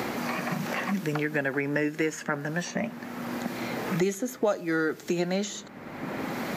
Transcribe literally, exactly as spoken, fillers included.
Then you're going to remove this from the machine. This is what your finished